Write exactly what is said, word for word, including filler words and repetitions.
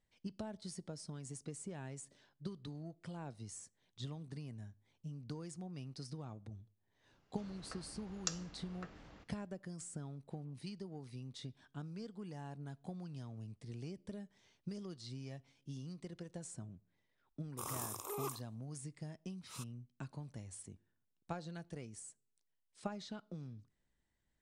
E participações especiais do duo Claves, de Londrina, em dois momentos do álbum. Como um sussurro íntimo, cada canção convida o ouvinte a mergulhar na comunhão entre letra, melodia e interpretação. Um lugar onde a música, enfim, acontece. Página três. Faixa um.